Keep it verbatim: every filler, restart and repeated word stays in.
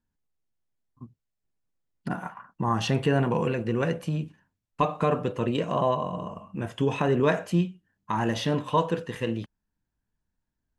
لا، ما عشان كده انا بقول لك دلوقتي فكر بطريقة مفتوحة دلوقتي علشان خاطر تخليك